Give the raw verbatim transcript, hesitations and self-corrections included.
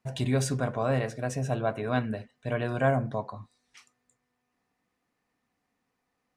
Adquirió superpoderes gracias al Batiduende, pero le duraron poco.